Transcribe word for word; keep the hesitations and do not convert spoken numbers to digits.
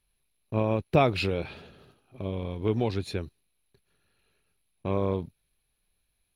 Также вы можете